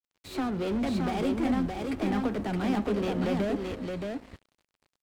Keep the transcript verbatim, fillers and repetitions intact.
වෙන්න බැරි තැනක් එනකොට තමයි අපි ලෙඩ ලෙඩ